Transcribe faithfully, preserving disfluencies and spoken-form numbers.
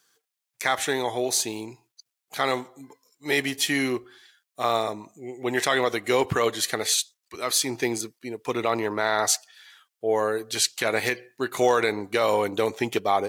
capturing a whole scene, kind of maybe to um, when you're talking about the GoPro, just kind of I've seen things, you know, put it on your mask or just kind of hit record and go and don't think about it.